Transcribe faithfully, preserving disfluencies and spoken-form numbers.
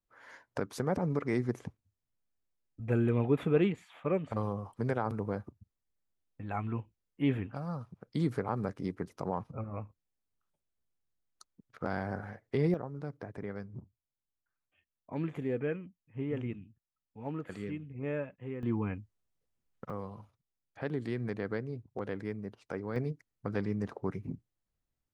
طيب سمعت عن برج ايفل؟ ده اللي موجود في باريس فرنسا. اه، مين اللي عامله بقى؟ اللي عاملوه ايفل. اه، ايفل. عندك ايفل طبعا. اه. فا ايه هي العملة بتاعت اليابان؟ عملة اليابان هي مم. لين، وعملة الين. الصين هي هي اليوان. اه، هل الين الياباني ولا الين التايواني ولا الين الكوري؟